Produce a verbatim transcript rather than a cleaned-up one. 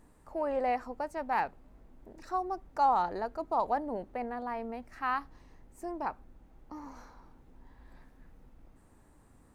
คุยเลยเขาก็จะแบบเข้ามากอดแล้วก็บอกว่าหนูเป็นอะไรไหมคะซึ่งแบบ